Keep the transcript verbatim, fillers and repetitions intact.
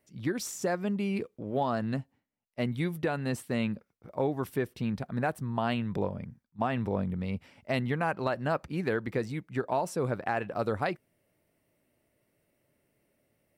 You're seventy-one and you've done this thing over fifteen times. I mean, that's mind-blowing, mind-blowing to me. And you're not letting up either because you you also have added other hikes.